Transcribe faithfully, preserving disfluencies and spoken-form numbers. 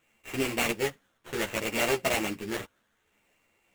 Sin embargo, se las arreglaron para mantener.